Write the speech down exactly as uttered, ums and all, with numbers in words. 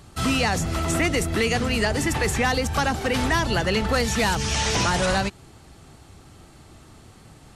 Días se desplegan unidades especiales para frenar la delincuencia. Panorama